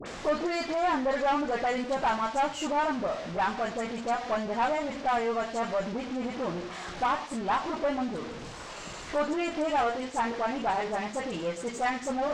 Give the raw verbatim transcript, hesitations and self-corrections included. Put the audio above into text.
कोथरूड येथे अंडरग्राउंड गटारींच्या कामाचा शुभारंभ. ग्रामपंचायतीच्या पंधराव्या वित्त आयोगाच्या बंधित निधीतून पाच लाख रुपये मंजूर. कोथरूड येथे गावातील सांडपाणी बाहेर जाण्यासाठी एसटी स्टँड समोर